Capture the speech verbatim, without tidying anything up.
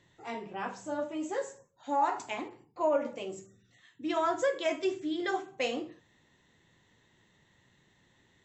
And rough surfaces, hot and cold things. We also get the feel of pain